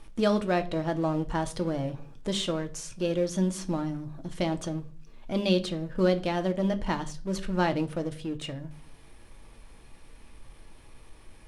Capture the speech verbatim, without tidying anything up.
The old rector had long passed away, the shorts, gaiters, and smile, a phantom, and nature, who had gathered in the past, was providing for the future.